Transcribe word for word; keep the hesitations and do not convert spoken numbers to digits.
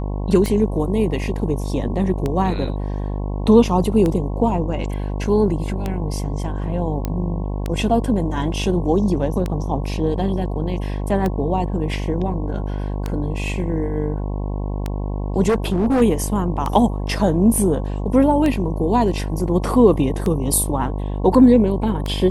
尤其是国内的是特别甜，但是国外的多多少少就会有点怪味。除了梨之外，让我想想，还有嗯，我吃到特别难吃的，我以为会很好吃的，但是在国内在在国外特别失望的，可能是。我觉得苹果也算吧。哦，橙子，我不知道为什么国外的橙子都特别特别酸，我根本就没有办法吃